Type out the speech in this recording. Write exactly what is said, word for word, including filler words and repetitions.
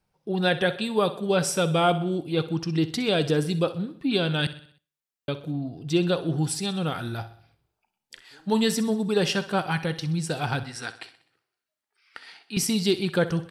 unatakiwa kuwa sababu ya kutuletea jaziba mpya na ya kujenga uhusiano na Allah. Mwenyezi Mungu bila shaka atatimiza ahadi zake. Isije ikatokea